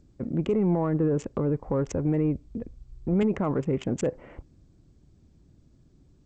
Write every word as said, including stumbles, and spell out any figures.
getting more into this over the course of many, many conversations, that